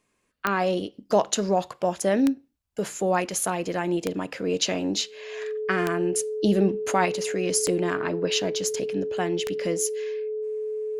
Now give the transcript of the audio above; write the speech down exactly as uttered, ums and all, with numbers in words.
I got to rock bottom before I decided I needed my career change. And even prior to three years sooner, I wish I'd just taken the plunge, because